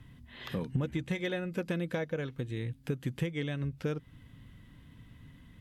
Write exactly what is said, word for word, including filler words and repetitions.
मग तिथे गेल्यानंतर त्यांनी काय करायला पाहिजे, तर तिथे गेल्यानंतर